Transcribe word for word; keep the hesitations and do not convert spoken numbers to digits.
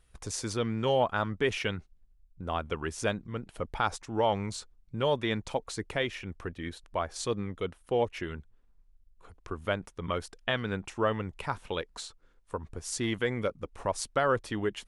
Criticism nor ambition, neither resentment for past wrongs, nor the intoxication produced by sudden good fortune, could prevent the most eminent Roman Catholics from perceiving that the prosperity which